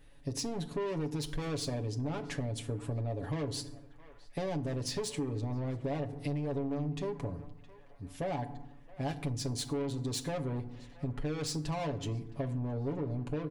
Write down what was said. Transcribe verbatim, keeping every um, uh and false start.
It seems clear that this parasite is not transferred from another host, and that its history is unlike that of any other known tapeworm. In fact, Atkinson scores a discovery in parasitology of no little importance.